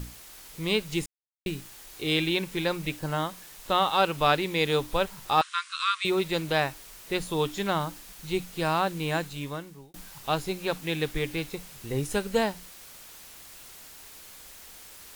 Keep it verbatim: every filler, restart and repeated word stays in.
में जिस alien film दिक्खनां तां हर बारी मेरे उप्पर आतंक हावी होई जंदा ऐ ते सोचनां जे क्या नेहा जीवन रूप असें गी अपनी लपेटे च लेई सकदा ऐ।